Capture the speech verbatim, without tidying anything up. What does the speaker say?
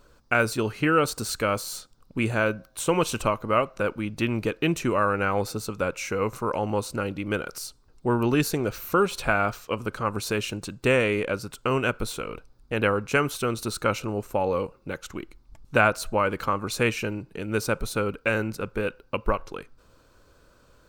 As you'll hear us discuss, we had so much to talk about that we didn't get into our analysis of that show for almost ninety minutes. We're releasing the first half of the conversation today as its own episode, and our Gemstones discussion will follow next week. That's why the conversation in this episode ends a bit abruptly.